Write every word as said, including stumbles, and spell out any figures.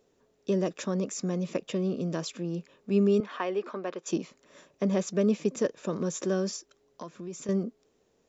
electronics manufacturing industry remains highly competitive and has benefited from a slew of recent